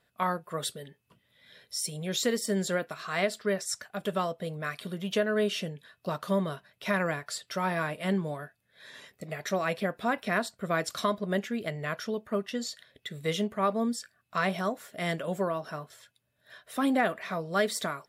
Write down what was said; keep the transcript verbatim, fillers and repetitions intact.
R. Grossman. Senior citizens are at the highest risk of developing macular degeneration, glaucoma, cataracts, dry eye, and more. The Natural Eye Care podcast provides complementary and natural approaches to vision problems, eye health, and overall health. Find out how lifestyle,